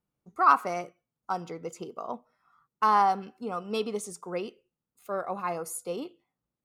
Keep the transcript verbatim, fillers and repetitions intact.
profit under the table. Um, you know, maybe this is great for Ohio State,